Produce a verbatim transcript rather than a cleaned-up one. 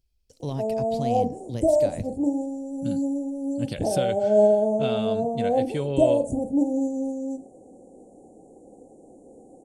like a plan. Let's go. Mm. Okay, so um, you know, if you're